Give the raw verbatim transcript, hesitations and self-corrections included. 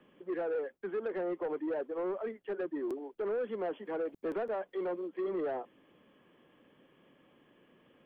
ပြထားတဲ့စစ်စစ်လက်ခံရေးကော်မတီကကျွန်တော်တို့အဲ့ဒီချက်လက်တွေကိုကျွန်တော်တို့ရှိမှရှိထားတဲ့ဒေသကအင်တော်စုစည်းနေရ